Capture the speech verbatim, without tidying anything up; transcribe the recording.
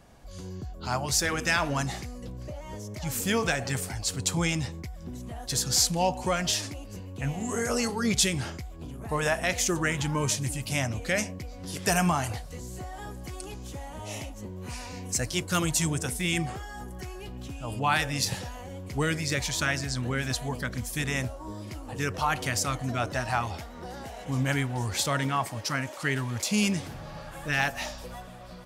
I will say with that one, you feel that difference between just a small crunch and really reaching for that extra range of motion if you can, okay? Keep that in mind. As I keep coming to you with a theme of why these, where these exercises and where this workout can fit in, I did a podcast talking about that, how when maybe we're starting off, we're trying to create a routine that